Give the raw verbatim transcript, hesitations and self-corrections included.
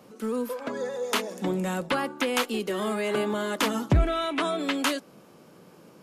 Proof. Munga boite, it don't really matter. You know I'm hungry.